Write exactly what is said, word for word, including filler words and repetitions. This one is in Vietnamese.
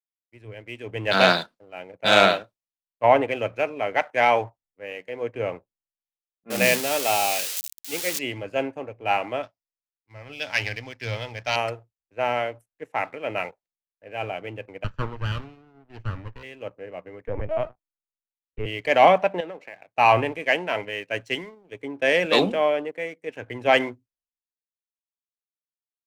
Ví dụ em ví dụ bên Nhật á, À, là người ta à. có những cái luật rất là gắt gao về cái môi trường, cho Ừm. nên á là những cái gì mà dân không được làm á, mà nó l ảnh hưởng đến môi trường á, người ta ra cái phạt rất là nặng. Thành ra là bên Nhật người ta không có dám vi phạm mấy cái luật về bảo vệ môi trường bên đó. Thì cái đó tất nhiên nó cũng sẽ tạo nên cái gánh nặng về tài chính, về kinh tế lên Đúng. cho những cái cơ sở kinh doanh.